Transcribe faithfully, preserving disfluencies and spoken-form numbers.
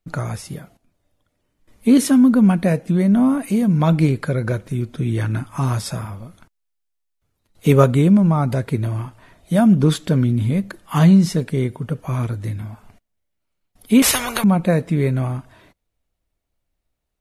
කාසියක්. ඒ සමග මට ඇති වෙනවා එය මගේ කරගත යුතුය යන ආසාව. ඒ වගේම මා දකිනවා යම් දුෂ්ට මිනිහෙක් අහිංසකයෙකුට පහර දෙනවා. ඒ සමග මට ඇති වෙනවා